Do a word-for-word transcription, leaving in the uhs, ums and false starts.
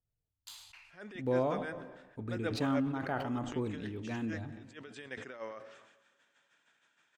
Bo obedo cam ma kaka mapol i Uganda